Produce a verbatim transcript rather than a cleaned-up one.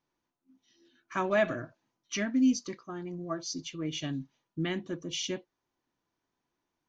However, Germany's declining war situation meant that the ship